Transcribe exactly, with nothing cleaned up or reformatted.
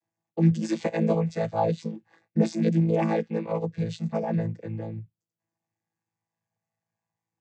Um diese Veränderung zu erreichen, müssen wir die Mehrheiten im Europäischen Parlament ändern.